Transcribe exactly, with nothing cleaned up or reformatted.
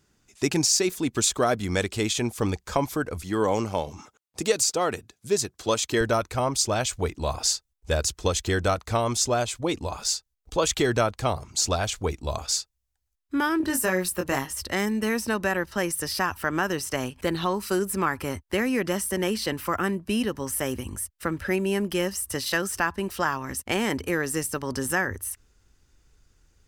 They can safely prescribe you medication from the comfort of your own home. To get started, visit plushcare.com slash weight loss. That's plushcare.com slash weight loss. plushcare.com slash weight loss. Mom deserves the best, and there's no better place to shop for Mother's Day than Whole Foods Market. They're your destination for unbeatable savings, from premium gifts to show-stopping flowers and irresistible desserts.